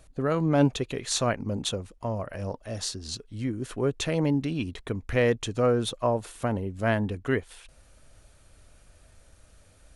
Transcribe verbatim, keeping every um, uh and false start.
The romantic excitements of R L S's youth were tame indeed compared to those of Fanny van der Grift.